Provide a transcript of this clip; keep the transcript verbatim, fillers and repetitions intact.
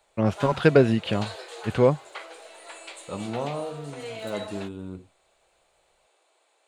Pour l'instant, très basique, hein. Et toi? Bah, moi, bah, de